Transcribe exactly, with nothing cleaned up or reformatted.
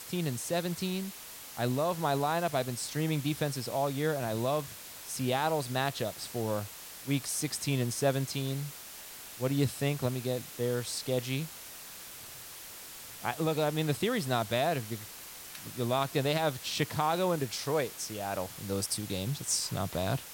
sixteen and seventeen. I love my lineup. I've been streaming defenses all year, and I love Seattle's matchups for weeks sixteen and seventeen. What do you think? Let me get their schedule. I, look, I mean, the theory's not bad. If, you, if you're locked in, they have Chicago and Detroit, Seattle in those two games. It's not bad.